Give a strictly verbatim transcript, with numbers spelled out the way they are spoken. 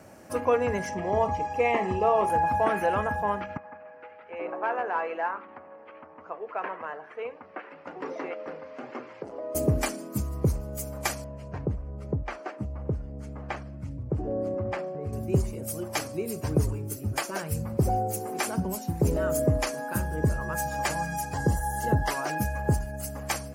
כל מיני שמועות שכן, לא, זה נכון, זה לא נכון. אבל הלילה קרו כמה מהלכים ש... ויודעים שיזריקו בלי ליווי הורים בגבעתיים, תפיסת ראש של חינם, לקאנטרי ברמת השרון,